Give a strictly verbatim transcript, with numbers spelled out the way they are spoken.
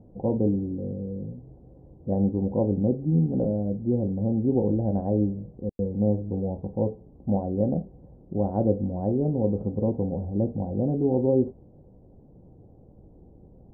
مقابل يعني بمقابل مادي، ان انا اديها المهام دي وبقول لها انا عايز ناس بمواصفات معينة وعدد معين وبخبرات ومؤهلات معينة لوظائف